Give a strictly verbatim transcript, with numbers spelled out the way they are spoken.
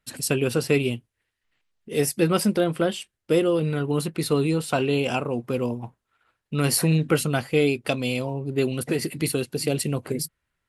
es que salió esa serie. Es, es más centrada en Flash, pero en algunos episodios sale Arrow, pero no es un personaje cameo de un espe- episodio especial, sino que es